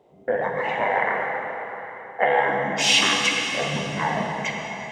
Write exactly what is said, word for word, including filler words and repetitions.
On high, I will sit on the mount.